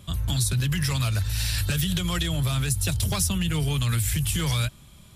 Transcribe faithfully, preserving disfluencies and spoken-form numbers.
en ce début de journal. La ville de Mauléon va investir trois cent mille euros dans le futur